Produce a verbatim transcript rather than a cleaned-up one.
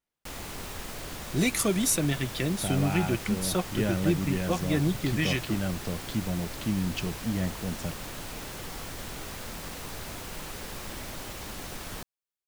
L'écrevisse américaine se nourrit de toutes sortes de débris organiques et végétaux.